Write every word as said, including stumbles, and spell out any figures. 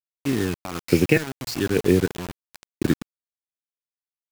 ir ir ir